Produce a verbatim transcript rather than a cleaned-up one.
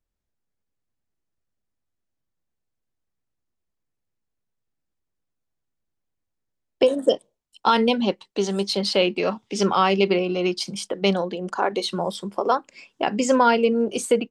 Benim de annem hep bizim için şey diyor. Bizim aile bireyleri için işte ben olayım, kardeşim olsun falan. Ya bizim ailenin istedik